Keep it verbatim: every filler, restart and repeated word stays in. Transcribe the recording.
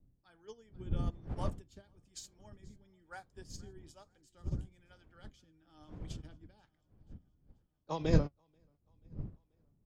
I really would um, love to chat with you some more. Maybe when you wrap this series up and start looking in another direction, um, we should have you back. Oh, man.